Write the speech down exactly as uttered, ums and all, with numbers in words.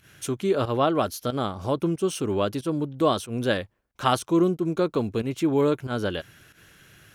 चुकी अहवाल वाचतना हो तुमचो सुरवातीचो मुद्दो आसूंक जाय, खास करून तुमकां कंपनीची वळख ना जाल्यार.